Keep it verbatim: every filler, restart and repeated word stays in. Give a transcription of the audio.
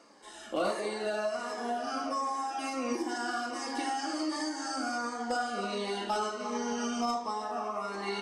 وإذا ألقوا منها مكانا ضيقا مقرنا